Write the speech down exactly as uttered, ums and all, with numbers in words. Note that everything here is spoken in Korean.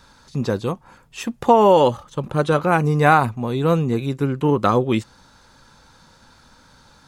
진짜죠. 슈퍼 전파자가 아니냐 뭐 이런 얘기들도 나오고 있습니다.